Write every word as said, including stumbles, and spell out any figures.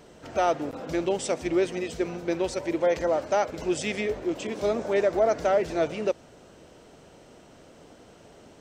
Mendonça Filho, o ex-ministro Mendonça Filho, vai relatar. Inclusive, eu estive falando com ele agora à tarde, na vinda